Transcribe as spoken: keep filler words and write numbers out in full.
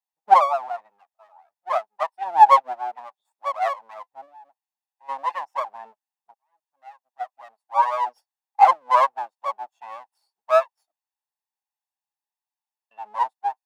Well, I like it. Yeah, that's the only way we're really going to split out, in my opinion. And like I said, when the Rams come out with Tatiana Suarez, I love those double chants, but the most